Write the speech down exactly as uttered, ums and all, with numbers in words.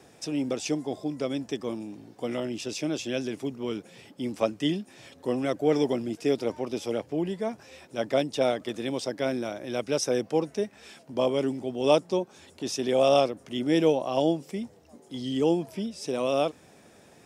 Es una inversión conjuntamente con, con la Organización Nacional del Fútbol Infantil, con un acuerdo con el Ministerio de Transportes y Obras Públicas. La cancha que tenemos acá en la, en la Plaza de Deporte va a haber un comodato que se le va a dar primero a ONFI y ONFI se la va a dar